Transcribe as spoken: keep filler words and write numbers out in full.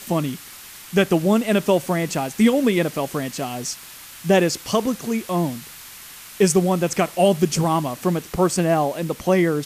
funny that the one N F L franchise, the only N F L franchise that is publicly owned, is the one that's got all the drama from its personnel and the players